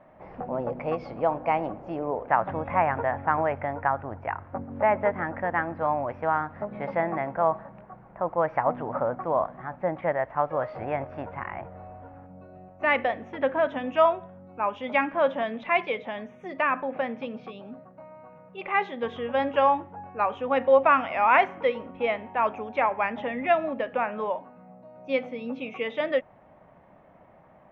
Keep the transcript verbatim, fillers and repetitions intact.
我们也可以使用干影记录，找出太阳的方位跟高度角。在这堂课当中，我希望学生能够透过小组合作，然后正确的操作实验器材。在本次的课程中，老师将课程拆解成四大部分进行。一开始的十分钟，老师会播放 L S 的影片到主角完成任务的段落，借此引起学生的